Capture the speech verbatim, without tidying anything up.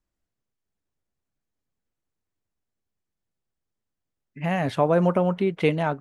হ্যাঁ, সবাই মোটামুটি ট্রেনে